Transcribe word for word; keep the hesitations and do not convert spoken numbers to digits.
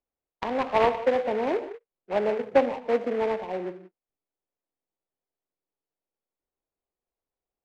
انا خلاص كده تمام ولا لسه محتاج ان انا اتعالج؟